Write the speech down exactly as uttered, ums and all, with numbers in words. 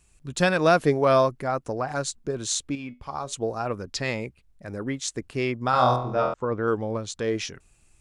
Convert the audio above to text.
Lieutenant Leffingwell got the last bit of speed possible out of the tank, and they reached the cave mouth without further molestation.